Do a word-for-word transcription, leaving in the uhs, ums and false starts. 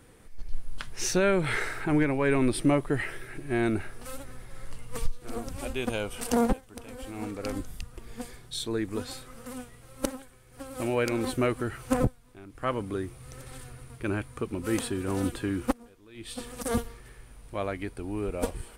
So I'm gonna wait on the smoker, and uh, I did have head protection on, but I'm sleeveless. I'm gonna wait on the smoker, and probably gonna have to put my bee suit on too, at least while I get the wood off.